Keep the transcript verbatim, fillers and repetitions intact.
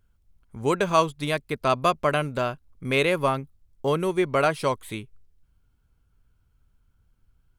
Wood-house ਦੀਆਂ ਕਿਤਾਬਾਂ ਪੜ੍ਹਨ ਦਾ ਮੇਰੇ ਵਾਂਗ ਉਹਨੂੰ ਵੀ ਬੜਾ ਸ਼ੌਕ ਸੀ.